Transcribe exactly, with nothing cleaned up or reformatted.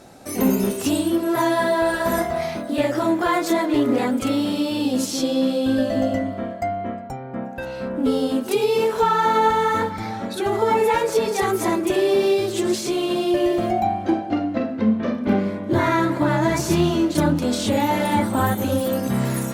雨停了，夜空挂着明亮的星，你的话就会燃起将残的烛心，暖化了心中的雪花冰，